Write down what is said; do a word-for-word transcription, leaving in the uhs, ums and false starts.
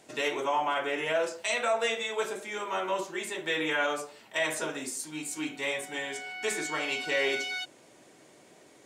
to date with all my videos, and I'll leave you with a few of my most recent videos and some of these sweet, sweet dance moves. This is Rainy Cage.